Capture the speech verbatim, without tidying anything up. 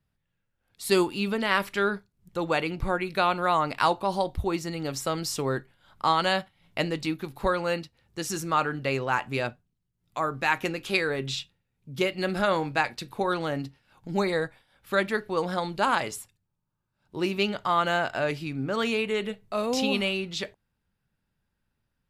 So even after the wedding party gone wrong, alcohol poisoning of some sort, Anna and the Duke of Courland, this is modern day Latvia, are back in the carriage, getting him home back to Courland, where Frederick Wilhelm dies, leaving Anna a humiliated oh. teenage